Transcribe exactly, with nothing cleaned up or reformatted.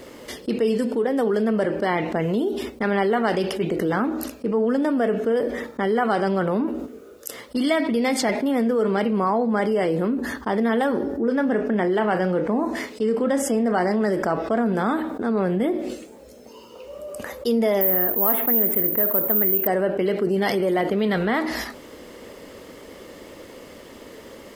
இப்போ இது கூட இந்த உளுந்தம்பருப்பு ஆட் பண்ணி நம்ம நல்லா வதக்கி விட்டுக்கலாம். இப்போ உளுந்தம்பருப்பு நல்லா வதங்கணும். இல்லை அப்படின்னா சட்னி வந்து ஒரு மாதிரி மாவு மாதிரி ஆயிரும். அதனால உளுந்தம்பருப்பு நல்லா வதங்கட்டும். இது கூட சேர்ந்து வதங்கினதுக்கு அப்புறம் தான் நம்ம வந்து இந்த வாஷ் பண்ணி வச்சிருக்க கொத்தமல்லி, கருவேப்பிலை, புதினா இது எல்லாத்தையுமே நம்ம